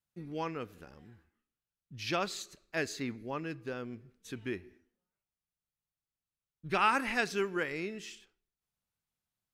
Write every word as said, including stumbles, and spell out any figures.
one of them just as he wanted them to be. God has arranged